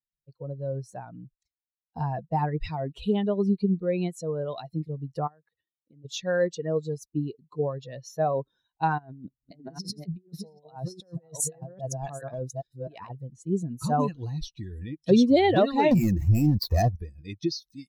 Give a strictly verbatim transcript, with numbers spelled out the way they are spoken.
like one of those um, uh, battery powered candles. You can bring it. So it'll, I think it'll be dark in the church and it'll just be gorgeous. So, um, and it's just a beautiful uh, service uh, that's part of the Advent season. So I went last year and it just oh, you did? really okay. enhanced Advent. It just, it,